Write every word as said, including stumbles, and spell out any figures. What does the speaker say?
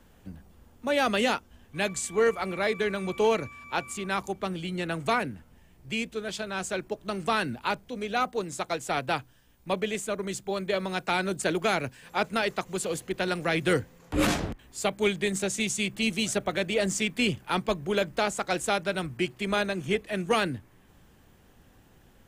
Maya-maya, nag-swerve ang rider ng motor at sinakop ang linya ng van. Dito na siya nasalpok ng van at tumilapon sa kalsada. Mabilis na rumisponde ang mga tanod sa lugar at naitakbo sa ospital ang rider. Sapul din sa C C T V sa Pagadian City ang pagbulagta sa kalsada ng biktima ng hit and run.